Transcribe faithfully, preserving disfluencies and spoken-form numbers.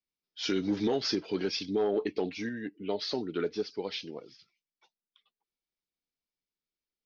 Ce mouvement s'est progressivement étendu l'ensemble de la diaspora chinoise.